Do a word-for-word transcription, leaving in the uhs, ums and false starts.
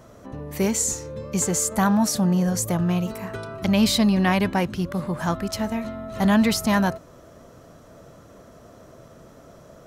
This is Estamos Unidos de América, a nation united by people who help each other and understand that